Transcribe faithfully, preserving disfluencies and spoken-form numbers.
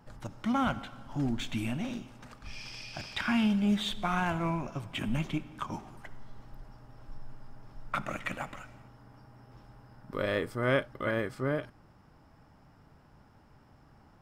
The blood holds D N A, a tiny spiral of genetic code. Abracadabra. Wait for it, wait for it.